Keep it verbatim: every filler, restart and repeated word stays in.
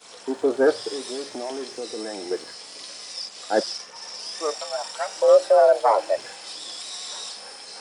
who possessed a great knowledge of the language. I